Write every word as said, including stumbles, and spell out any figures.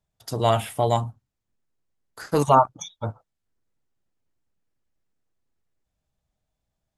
yaptılar falan. Kızartmıştı.